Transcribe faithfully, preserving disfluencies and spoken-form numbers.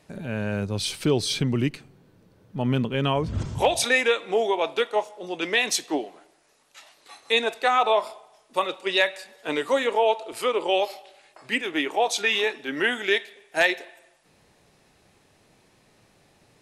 Uh, dat is veel symboliek, maar minder inhoud. Godsleden mogen wat dikker onder de mensen komen. In het kader van het project En de Goeie Raad voor de Raad bieden wij Godsleden de mogelijkheid